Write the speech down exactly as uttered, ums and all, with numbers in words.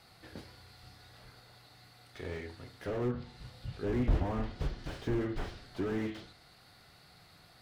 Okay, my cover. Ready? One, two, three.